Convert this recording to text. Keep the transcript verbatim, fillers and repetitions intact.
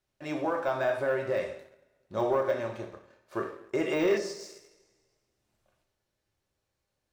any work on that very day. No work on Yom Kippur. For it is